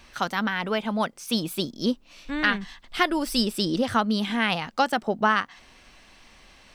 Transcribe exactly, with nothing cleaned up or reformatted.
เขาจะมาด้วยทั้งหมดสี่สีอ่ะถ้าดูสี่สีที่เขามีให้อ่ะก็จะพบว่า